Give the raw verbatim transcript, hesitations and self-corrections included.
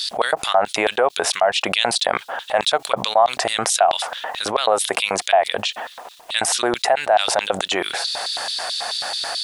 Whereupon Theodopus marched against him, and took what belonged to himself, as well as the king's baggage, and slew ten thousand of the Jews.